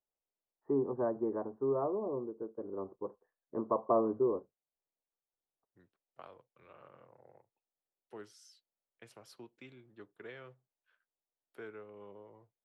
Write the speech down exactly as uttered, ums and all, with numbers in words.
Sí, o sea, llegar sudado a donde te teletransportes, empapado en sudor. Empapado, no, pues es más útil, yo creo, pero